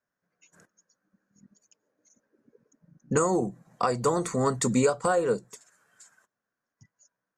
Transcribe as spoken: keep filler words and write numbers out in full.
No, I don't want to be a pilot.